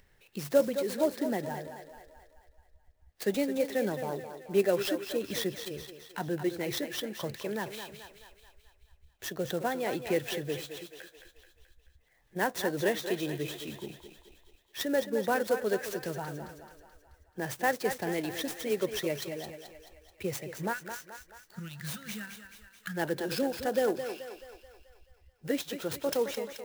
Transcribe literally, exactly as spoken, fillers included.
i zdobyć złoty medal. Codziennie trenował, biegał szybciej i szybciej, aby być najszybszym kotkiem na wsi. Przygotowania i pierwszy wyścig. Nadszedł wreszcie dzień wyścigu. Szymet był bardzo podekscytowany. Na starcie stanęli wszyscy jego przyjaciele. Piesek Max, królik Zuzia, a nawet żółw Tadeusz. Wyścig rozpoczął się